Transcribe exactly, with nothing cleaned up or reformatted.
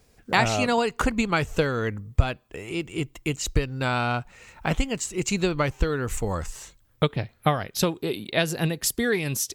Actually, uh, you know what? It could be my third, but it, it, it's been, uh, I think it's it's either my third or fourth. Okay. All right. So as an experienced